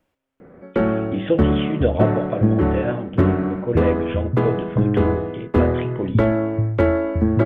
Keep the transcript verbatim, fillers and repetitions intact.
Ils sont issus d'un rapport parlementaire de nos collègues Jean-Claude Fruteau et Patrick Ollier.